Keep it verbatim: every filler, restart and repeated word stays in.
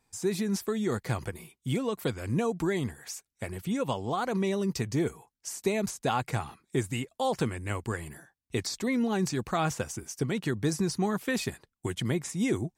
Decisions for your company. You look for the no-brainers. And if you have a lot of mailing to do, Stamps dot com is the ultimate no-brainer. It streamlines your processes to make your business more efficient, which makes you